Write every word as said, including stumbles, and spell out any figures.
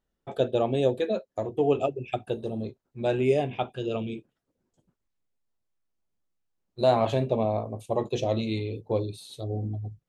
الحبكة الدرامية وكده، أرطغرل أبو الحبكة الدرامية، مليان حبكة درامية. لا عشان أنت ما ما اتفرجتش عليه كويس أو